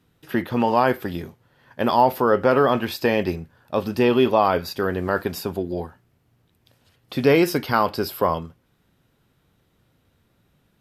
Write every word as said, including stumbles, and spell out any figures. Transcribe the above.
history come alive for you and offer a better understanding of the daily lives during the American Civil War. Today's account is from